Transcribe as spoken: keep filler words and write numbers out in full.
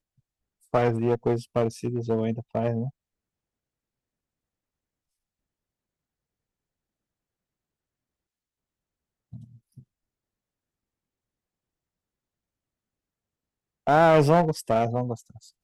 Fazia coisas parecidas ou ainda faz, né? Ah, eles vão gostar, eles vão gostar.